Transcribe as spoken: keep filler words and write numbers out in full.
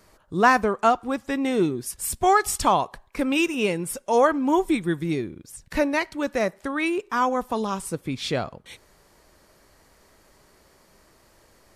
Lather up with the news, sports talk, comedians, or movie reviews. Connect with that three-hour philosophy show.